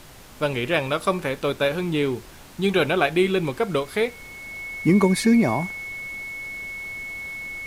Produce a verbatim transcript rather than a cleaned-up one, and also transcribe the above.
và nghĩ rằng nó không thể tồi tệ hơn nhiều, nhưng rồi nó lại đi lên một cấp độ khác. Những con sứa nhỏ.